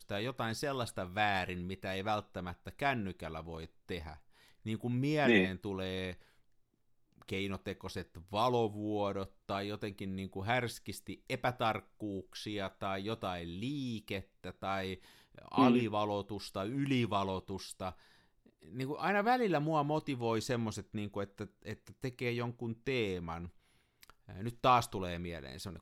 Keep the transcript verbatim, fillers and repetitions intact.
tai jotain sellaista väärin, mitä ei välttämättä kännykällä voi tehdä. Niin kuin mieleen niin. tulee keinotekoiset valovuodot tai jotenkin niin kuin härskisti epätarkkuuksia tai jotain liikettä tai alivalotusta, mm. ylivalotusta. Niin kuin aina välillä mua motivoi semmoiset, niin kuin, että, että tekee jonkun teeman. Nyt taas tulee mieleen semmoinen